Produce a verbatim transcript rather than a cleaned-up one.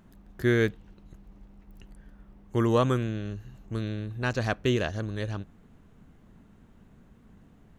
คือกูรู้ว่ามึงมึงน่าจะแฮปปี้แหละถ้ามึงได้ทำ